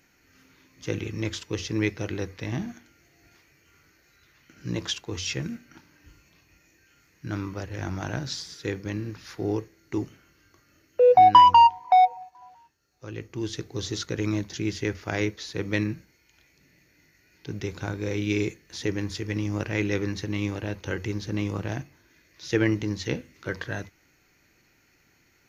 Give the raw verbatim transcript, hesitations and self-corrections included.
चलिए next question भी कर लेते हैं। नेक्स्ट क्वेश्चन नंबर है हमारा सेवन फोर टू नाइन। पहले टू से कोशिश करेंगे, थ्री से फाइव, सेवन तो देखा गया ये सेवन से भी नहीं हो रहा है, इलेवन से नहीं हो रहा है, थर्टीन से नहीं हो रहा है, सेवनटीन से कट रहा है।